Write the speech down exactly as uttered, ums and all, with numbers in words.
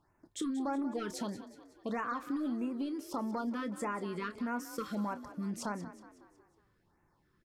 चुम्बन गर्छन् र आफ्नो लिभ इन सम्बन्ध जारी राख्न सहमत हुन्छन्।